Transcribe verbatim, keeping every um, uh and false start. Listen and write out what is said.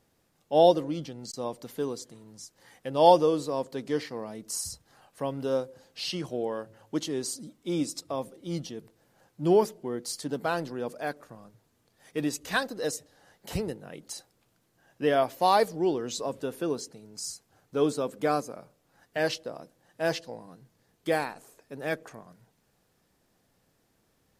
all the regions of the Philistines, and all those of the Geshurites, from the Shihor, which is east of Egypt, northwards to the boundary of Ekron. It is counted as Canaanite. There are five rulers of the Philistines, those of Gaza, Ashdod, Ashkelon, Gath, and Ekron.